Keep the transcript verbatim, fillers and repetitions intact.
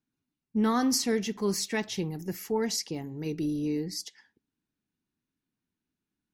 Non-surgical stretching of the foreskin may be used.